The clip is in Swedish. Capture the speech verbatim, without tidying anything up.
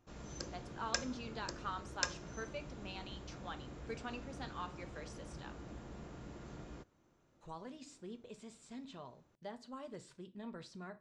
That's alvinjune.com slash perfectmanny20 for twenty percent off your first system. Quality sleep is essential. That's why the Sleep Number Smart